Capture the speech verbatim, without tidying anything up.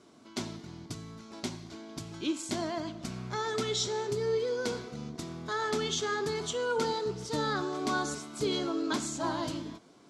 He said, I wish I knew you, I wish I met you when time was still on my side.